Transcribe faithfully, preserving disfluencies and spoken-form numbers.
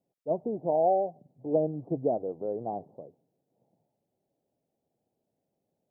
Don't these all blend together very nicely?